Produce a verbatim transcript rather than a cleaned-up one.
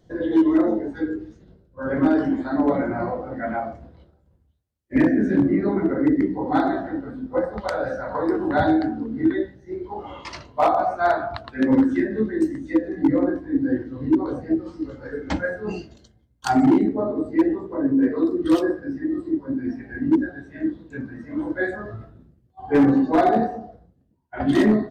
el nuevo, que es el problema del gusano ganador del ganado. En este sentido, me permite informarles que el presupuesto para desarrollo rural en el dos mil veinticinco va a pasar de novecientos veintisiete millones treinta y ocho mil novecientos cincuenta y ocho pesos a mil cuatrocientos cuarenta y dos millones trescientos cincuenta y siete mil setecientos ochenta y cinco pesos, de los cuales al menos